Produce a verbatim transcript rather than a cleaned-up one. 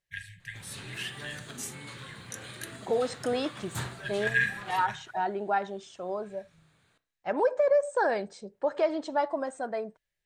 Com os cliques, tem a, a linguagem Xhosa. É muito interessante, porque a gente vai começando a